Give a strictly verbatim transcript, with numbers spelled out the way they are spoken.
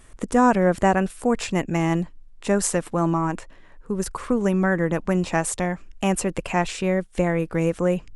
the daughter of that unfortunate man, Joseph Wilmot, who was cruelly murdered at Winchester," answered the cashier very gravely.